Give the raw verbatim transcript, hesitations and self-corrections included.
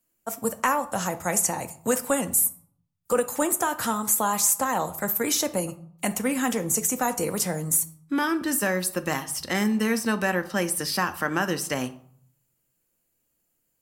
without the high price tag with Quince. Go to quince.com slash style for free shipping and three sixty-five day returns. Mom deserves the best, and there's no better place to shop for Mother's Day.